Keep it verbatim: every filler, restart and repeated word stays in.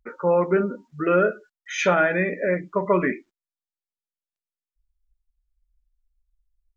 Corbin, Bleu, Shiny e Coccolì.